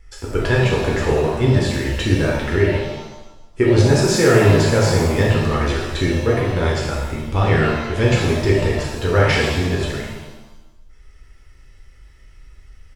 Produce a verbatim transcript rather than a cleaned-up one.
the potential control of industry to that degree. It was necessary in discussing the enterpriser to recognize that the buyer eventually dictates the direction of industry.